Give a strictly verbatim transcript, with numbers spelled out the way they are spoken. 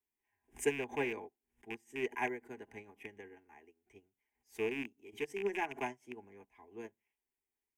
真的会有不是艾瑞克的朋友圈的人来聆听。所以也就是因为这样的关系，我们有讨论